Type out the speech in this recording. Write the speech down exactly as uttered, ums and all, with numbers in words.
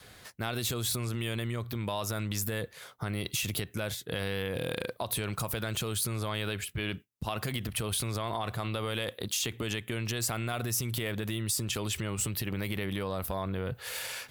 Nerede çalıştığınızın bir önemi yok değil mi? Bazen bizde hani şirketler e, atıyorum kafeden çalıştığınız zaman ya da işte böyle parka gidip çalıştığınız zaman arkanda böyle çiçek böcek görünce sen neredesin ki, evde değil misin, çalışmıyor musun tribine girebiliyorlar falan diye.